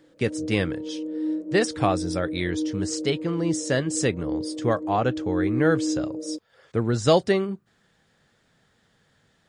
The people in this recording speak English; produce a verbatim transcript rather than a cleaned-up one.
gets damaged. This causes our ears to mistakenly send signals to our auditory nerve cells. The resulting